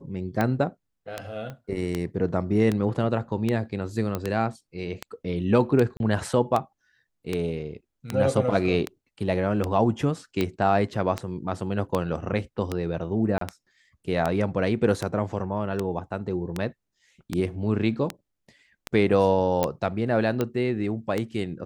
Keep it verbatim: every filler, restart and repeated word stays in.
me encanta. Ajá. Eh, pero también me gustan otras comidas que no sé si conocerás. Eh, es- el locro es como una sopa, eh, No una lo sopa que, conozco. que la crearon los gauchos, que estaba hecha más o, más o menos con los restos de verduras que habían por ahí, pero se ha transformado en algo bastante gourmet y es muy rico. Sí. Pero también hablándote de un país que, o